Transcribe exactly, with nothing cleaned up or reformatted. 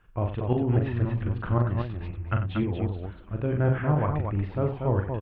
After all Missus Simpson's kindness to me, and yours, I don't know how I could be so horrid.